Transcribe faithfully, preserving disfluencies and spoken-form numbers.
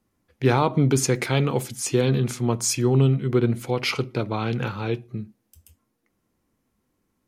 Wir haben bisher keine offiziellen Informationen über den Fortschritt der Wahlen erhalten.